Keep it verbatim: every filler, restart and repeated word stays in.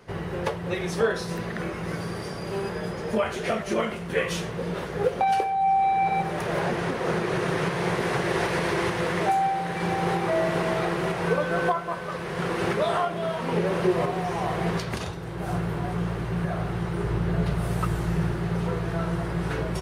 Ladies first. Why don't you come join me, bitch?